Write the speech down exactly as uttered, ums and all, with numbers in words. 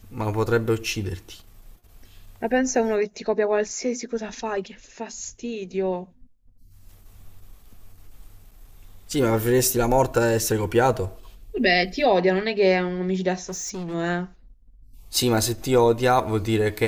Ma potrebbe ucciderti. Ma pensa a uno che ti copia qualsiasi cosa fai, che fastidio. Sì, ma preferiresti la morte a essere copiato? Vabbè, ti odia, non è che è un omicida assassino, eh. Sì, ma se ti odia vuol dire che